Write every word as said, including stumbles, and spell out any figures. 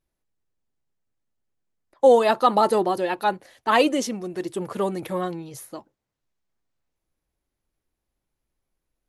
어, 약간 맞아, 맞아. 약간 나이 드신 분들이 좀 그러는 경향이 있어.